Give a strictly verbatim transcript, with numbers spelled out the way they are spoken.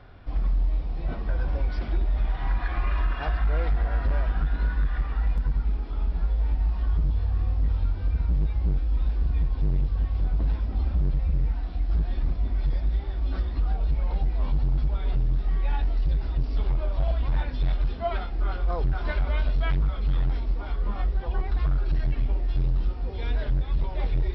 I've got the things to do. That's crazy right there.